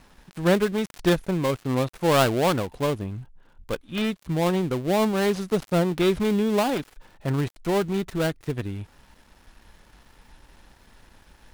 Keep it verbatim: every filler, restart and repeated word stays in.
rendered me stiff and motionless, for I wore no clothing. But each morning the warm rays of the sun gave me new life, and restored me to activity.